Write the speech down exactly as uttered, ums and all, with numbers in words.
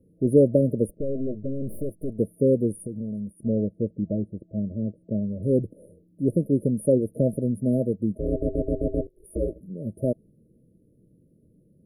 Reserve Bank of Australia downshifted the Fed is signaling smaller fifty basis point hikes going ahead. Do you think we can say with confidence now that the